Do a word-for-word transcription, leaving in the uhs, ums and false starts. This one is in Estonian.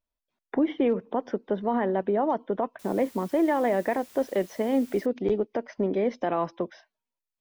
Bussijuht patsutas vahel läbi avatud akna Lesma seljale ja käratas, et see end pisut liigutaks ning eest ära astuks.